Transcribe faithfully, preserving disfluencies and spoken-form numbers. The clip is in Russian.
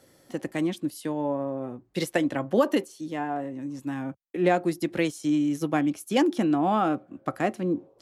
это, конечно, все перестанет работать. Я, не знаю, лягу с депрессией зубами к стенке, но пока этого